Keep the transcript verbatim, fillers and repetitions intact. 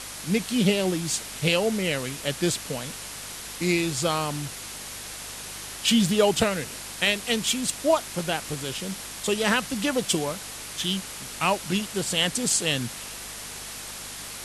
Nikki Haley's Hail Mary at this point is um, she's the alternative. And and she's fought for that position, so you have to give it to her. She outbeat DeSantis and